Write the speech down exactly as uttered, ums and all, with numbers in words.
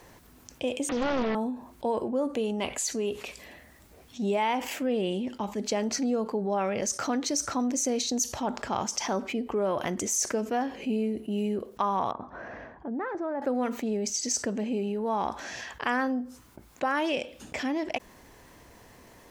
It is now, or it will be next week, year three of the Gentle Yoga Warriors Conscious Conversations podcast to help you grow and discover who you are. And that's all I ever want for you, is to discover who you are. And by kind of